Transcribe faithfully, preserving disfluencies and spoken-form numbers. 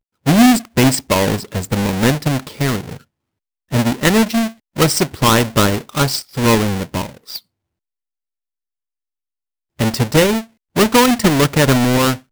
We used baseballs as the momentum carrier, and the energy was supplied by us throwing the balls. And today, we're going to look at a more